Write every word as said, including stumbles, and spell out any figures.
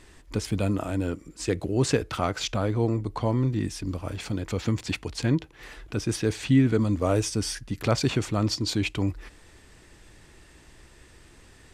dass wir dann eine sehr große Ertragssteigerung bekommen, die ist im Bereich von etwa fünfzig Prozent. Das ist sehr viel, wenn man weiß, dass die klassische Pflanzenzüchtung